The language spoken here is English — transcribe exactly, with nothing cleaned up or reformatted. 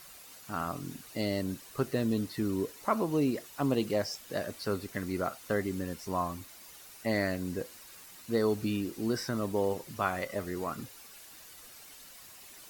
um, and put them into probably, I'm going to guess that episodes are going to be about thirty minutes long, and they will be listenable by everyone.